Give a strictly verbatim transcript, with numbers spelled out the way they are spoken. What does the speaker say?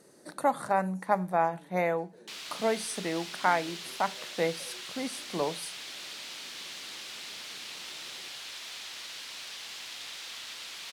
Crochan, camfa, rhew, croesryw, caib, ffacbys, clustdlws,